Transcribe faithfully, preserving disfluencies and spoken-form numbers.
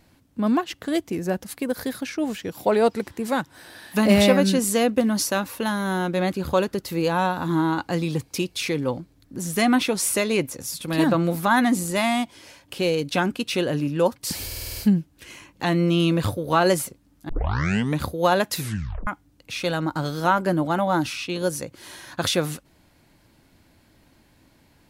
ממש קריטי, זה התפקיד הכי חשוב שיכול להיות לכתיבה. ואני חושבת שזה בנוסף באמת יכולת התביעה העלילתית שלו. זה מה שעושה לי את זה. זאת אומרת, במובן הזה, כג'אנקית של עלילות, אני מכורה לזה. מכורה לתביעה של המארג הנורא נורא עשיר הזה. עכשיו,